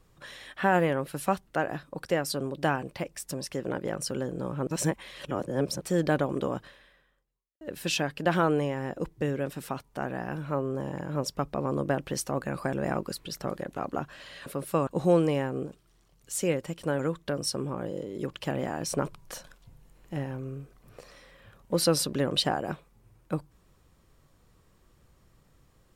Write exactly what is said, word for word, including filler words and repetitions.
Här är de författare och det är alltså en modern text som är skriven av Jens Olin och Hans Lade tid där de då försöker, där han är uppburen författare, han, hans pappa var Nobelpristagare, själv är Augustpristagare, bla bla. Och hon är en serietecknare av orten som har gjort karriär snabbt. Um, och sen så blir de kära.